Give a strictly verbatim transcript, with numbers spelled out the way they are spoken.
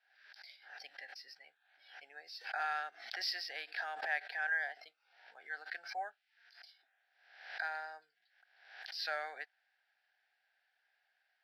I think that's his name. Anyways, um, this is a compact counter, I think, what you're looking for. Um, so, it